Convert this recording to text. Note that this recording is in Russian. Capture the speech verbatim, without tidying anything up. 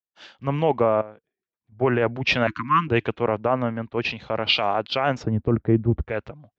намного более обученная команда, и которая в данный момент очень хороша. А Giants, они только идут к этому.